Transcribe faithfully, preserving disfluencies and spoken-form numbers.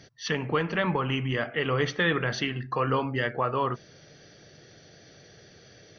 Se encuentra en Bolivia, el oeste de Brasil, Colombia, Ecuador,